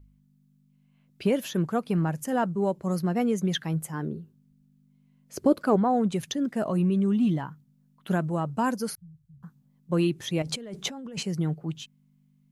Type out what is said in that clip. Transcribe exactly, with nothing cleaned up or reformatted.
Pierwszym krokiem Marcela było porozmawianie z mieszkańcami. Spotkał małą dziewczynkę o imieniu Lila, która była bardzo smutna, bo jej przyjaciele ciągle się z nią kłócili.